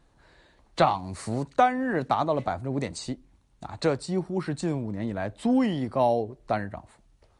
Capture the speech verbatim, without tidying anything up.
涨幅单日达到了百分之五点七啊，这几乎是近五年以来最高单日涨幅。